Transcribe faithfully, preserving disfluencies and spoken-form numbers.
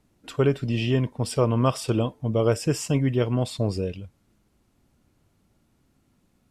Toilette ou d'hygiène concernant Marcelin embarrassait singulièrement son zèle.